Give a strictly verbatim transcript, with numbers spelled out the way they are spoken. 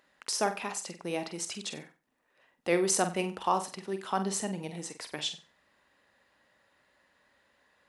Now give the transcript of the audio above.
sarcastically at his teacher. There was something positively condescending in his expression.